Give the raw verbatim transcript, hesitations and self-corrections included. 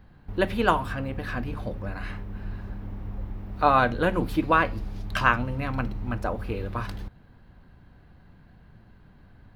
และพี่ลองครั้งนี้เป็นครั้งที่หกแล้วนะเออแล้วหนูคิดว่าอีกครั้งนึงเนี่ยมันมันจะโอเคหรือเปล่า